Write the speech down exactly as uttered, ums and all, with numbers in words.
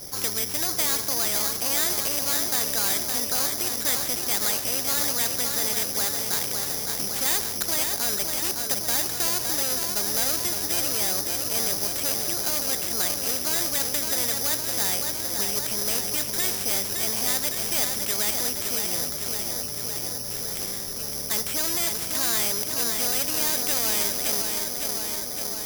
Original bath oil and Avon Bud Guard can both be purchased at my Avon representative website. Just click on the Keep the Bugs Off link below this video and it will take you over to my Avon representative website where you can make your purchase and have it shipped directly to you. Until next time, enjoy the outdoors.